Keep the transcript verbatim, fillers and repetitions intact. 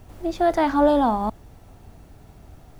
ไม่เชื่อใจเขาเลยเหรอ